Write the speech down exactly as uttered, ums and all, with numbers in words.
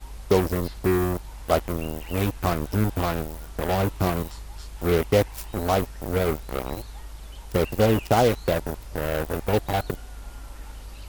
goes into like in May time, June time, July time, where it gets light very early. So it's very shy of that. Uh, they both happen